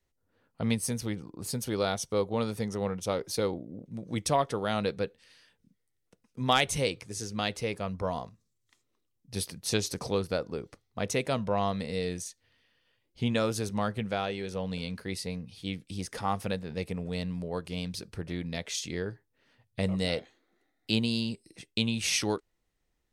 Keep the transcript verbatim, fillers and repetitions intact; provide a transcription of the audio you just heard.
I mean, since we since we last spoke, one of the things I wanted to talk, so we talked around it, but my take, this is my take on Braum, just to, just to close that loop. My take on Braum is he knows his market value is only increasing. He he's confident that they can win more games at Purdue next year, and okay. that any any short